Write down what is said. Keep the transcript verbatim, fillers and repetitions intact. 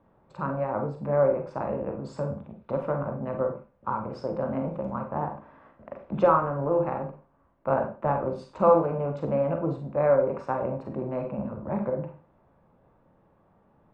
time, yeah, I was very excited. It was so different. I've never obviously done anything like that. John and Lou had, but that was totally new to me, and it was very exciting to be making a record.